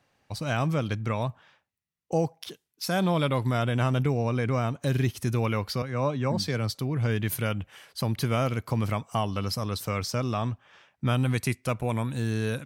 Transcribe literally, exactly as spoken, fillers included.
och så är han väldigt bra. Och sen håller jag dock med dig, när han är dålig, då är han riktigt dålig också. Jag, jag mm. ser en stor höjd i Fred som tyvärr kommer fram alldeles, alldeles för sällan. Men när vi tittar på honom i